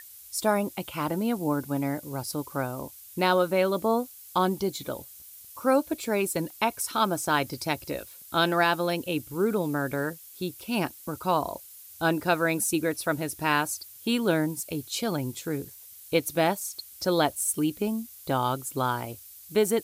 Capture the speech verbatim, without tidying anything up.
starring Academy Award winner Russell Crowe. Now available on digital. Crowe portrays an ex-homicide detective, unraveling a brutal murder he can't recall. Uncovering secrets from his past, he learns a chilling truth. It's best to let sleeping dogs lie. Visit